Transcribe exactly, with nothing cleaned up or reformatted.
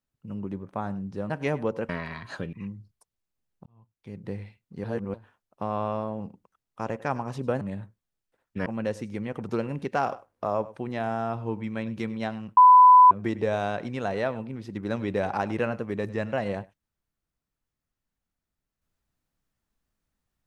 Nunggu libur panjang. Enak ya buat rek. Nah, hmm. Oke deh. Ya, um, Kak Reka, makasih banyak ya. Nah, rekomendasi gamenya. Kebetulan kan kita uh, punya hobi main game yang beda inilah ya. Mungkin bisa dibilang beda aliran atau beda genre ya.